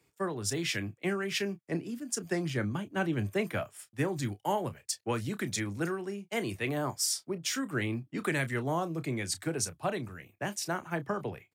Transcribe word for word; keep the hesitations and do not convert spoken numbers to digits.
fertilization, aeration, and even some things you might not even think of. They'll do all of it, while you can do literally anything else. With TruGreen, you can have your lawn looking as good as a putting green. That's not hyperbole.